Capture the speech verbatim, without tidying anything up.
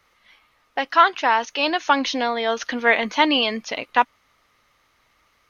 By contrast, gain-of-function alleles convert antennae into ectopic.